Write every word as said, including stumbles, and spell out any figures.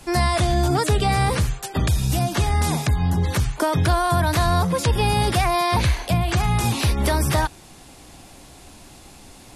나를 오지게 yeah, yeah. 거꾸로 너 부시게 yeah, yeah. Don't stop